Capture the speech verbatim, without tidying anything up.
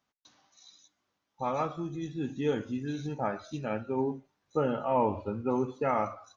卡拉苏区是吉尔吉斯斯坦西南州份奥什州下